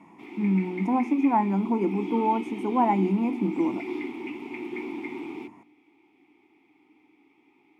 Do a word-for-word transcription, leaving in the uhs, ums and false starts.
嗯，这个新西兰人口也不多，其实外来移民也挺多的。